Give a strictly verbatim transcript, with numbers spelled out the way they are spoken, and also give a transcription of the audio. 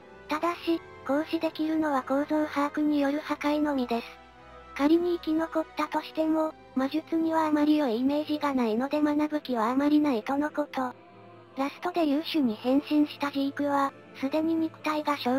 ただし、行使できるのは構造把握による破壊のみです。仮に生き残ったとしても、魔術にはあまり良いイメージがないので学ぶ気はあまりないとのこと。ラストで竜種に変身したジークは、すでに肉体が消